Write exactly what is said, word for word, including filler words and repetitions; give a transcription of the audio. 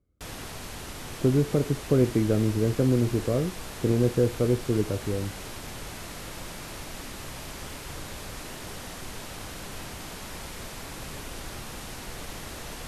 Tots els partits polítics amb incidència municipal tenien les seves pròpies publicacions.